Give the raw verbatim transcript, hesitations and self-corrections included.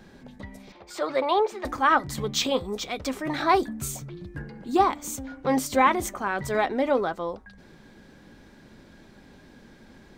So the names of the clouds will change at different heights. Yes, when stratus clouds are at middle level,